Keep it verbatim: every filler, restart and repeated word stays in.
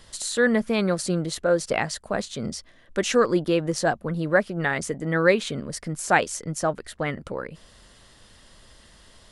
Sir Nathaniel seemed disposed to ask questions, but shortly gave this up when he recognized that the narration was concise and self-explanatory.